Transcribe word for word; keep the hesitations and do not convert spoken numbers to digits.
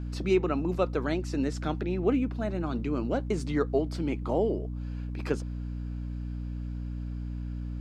to be able to move up the ranks in this company? What are you planning on doing? What is your ultimate goal? Because